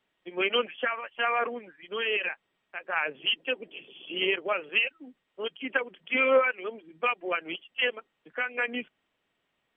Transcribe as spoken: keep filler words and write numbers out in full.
imwe inonzi chava runzi inoera. Saka hazviite kuti zviyerwa zvedu notiita kuti tive vanhu vemuzimbabwe vanhu vechitema zvikanganiswa.